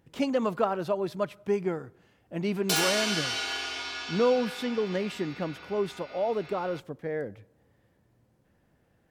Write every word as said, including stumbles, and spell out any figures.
The kingdom of God is always much bigger and even grander. No single nation comes close to all that God has prepared.